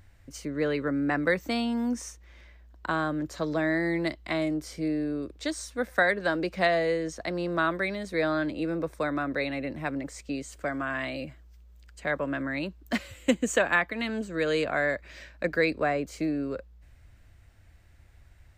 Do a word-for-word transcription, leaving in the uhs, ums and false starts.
to really remember things, um, to learn, and to just refer to them, because, I mean, mom brain is real, and even before mom brain, I didn't have an excuse for my terrible memory. So acronyms really are a great way to